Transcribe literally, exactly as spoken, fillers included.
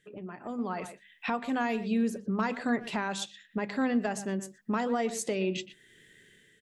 in my own life. How can I use my current cash, my current investments, my life stage